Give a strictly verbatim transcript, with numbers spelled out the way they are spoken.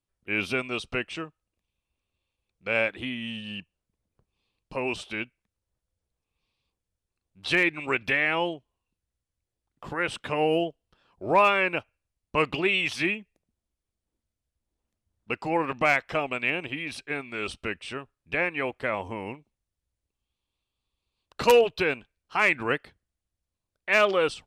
is in this picture that he posted. Jaden Riddell, Chris Cole, Ryan Puglisi, the quarterback coming in, he's in this picture. Daniel Calhoun, Colton Heinrich, Ellis